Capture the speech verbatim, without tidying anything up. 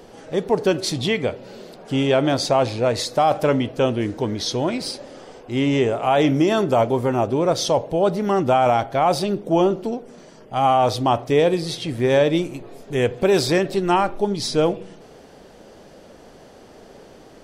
É importante que se diga que a mensagem já está tramitando em comissões e a emenda à governadora só pode mandar à casa enquanto as matérias estiverem é, presentes na comissão